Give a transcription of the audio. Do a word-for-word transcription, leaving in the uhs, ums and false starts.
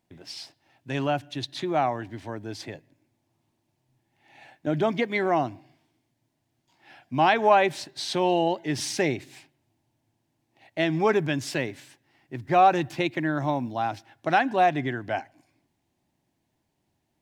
Davis. They left just two hours before this hit. Now, don't get me wrong. My wife's soul is safe and would have been safe if God had taken her home last. But I'm glad to get her back.